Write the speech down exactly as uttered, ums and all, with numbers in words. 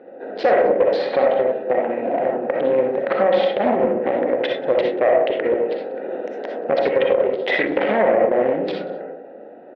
So we started from uh, near the corresponding angle to thirty-five degrees. That's because of these two parallel lines.